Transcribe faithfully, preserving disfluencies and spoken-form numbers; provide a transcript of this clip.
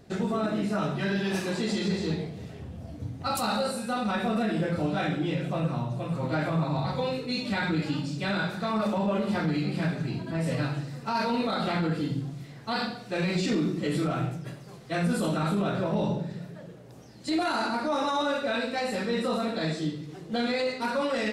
全部放在地上。对对对对，谢谢谢谢。啊，把这十张牌放在你的口袋里面，放好，放口袋放好好。啊，讲你徛过去，一件啊，刚好某某你徛过去，你徛过去，歹势哈。啊，讲你嘛徛过去，啊，两个手摕出来，两只手拿出来就好。即摆阿公阿妈，我甲你解释要做啥物代志，两个阿公的。